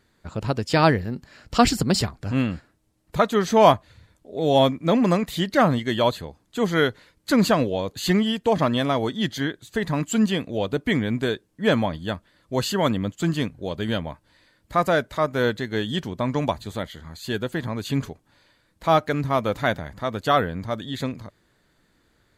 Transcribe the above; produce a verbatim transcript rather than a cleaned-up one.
和他的家人，他是怎么想的？嗯，他就是说，我能不能提这样一个要求，就是正像我行医多少年来，我一直非常尊敬我的病人的愿望一样，我希望你们尊敬我的愿望。他在他的这个遗嘱当中吧，就算是啊，写得非常的清楚。他跟他的太太、他的家人、他的医生，他